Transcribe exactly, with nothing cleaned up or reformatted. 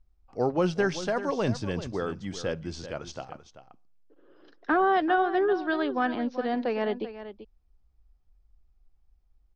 Or was there, or was several, there several incidents where you said this has got to stop? Uh, no, there was really one incident. I got a